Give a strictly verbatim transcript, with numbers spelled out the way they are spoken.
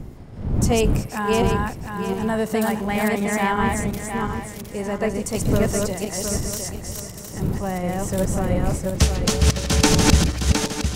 take uh, uh, uh, another thing like layering sounds is I'd like to take both sticks and play. So it's like.